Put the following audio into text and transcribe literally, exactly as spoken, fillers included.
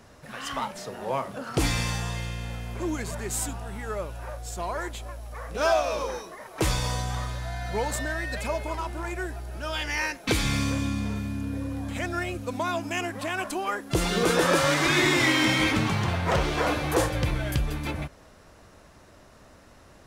My spot's so warm. Who is this superhero? Sarge? No! Rosemary, the telephone operator? No way, man! Henry, the mild-mannered janitor?